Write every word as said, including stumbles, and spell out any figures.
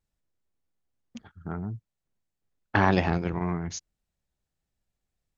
Ajá. Ah, Alejandro Gómez.